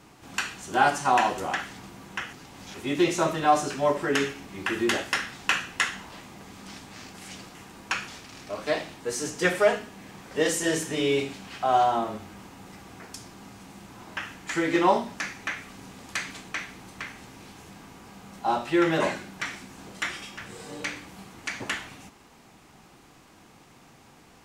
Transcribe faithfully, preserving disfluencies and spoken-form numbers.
So that's how I'll draw it. If you think something else is more pretty, you could do that. Okay, this is different. This is the um, trigonal uh, pyramidal.